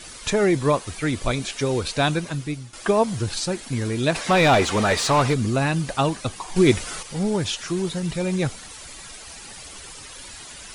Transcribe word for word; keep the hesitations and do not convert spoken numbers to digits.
Terry brought the three pints Joe was standing, and begob, the sight nearly left my eyes when I saw him land out a quid. Oh, as true as I'm telling you.